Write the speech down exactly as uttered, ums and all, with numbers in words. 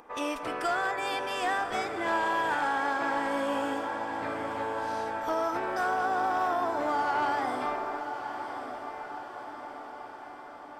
If you're calling me up at night, oh no, why?